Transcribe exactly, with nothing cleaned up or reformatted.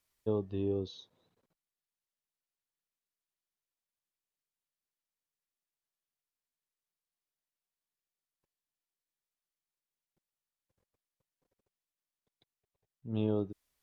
Meu Deus. Meu Deus.